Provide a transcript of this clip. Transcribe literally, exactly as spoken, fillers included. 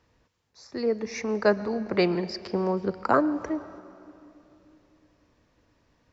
в следующем году бременские музыканты